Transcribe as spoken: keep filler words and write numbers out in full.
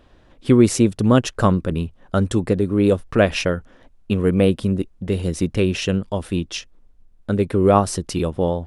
He received much company and took a degree of pleasure in remaking the, the hesitation of each and the curiosity of all.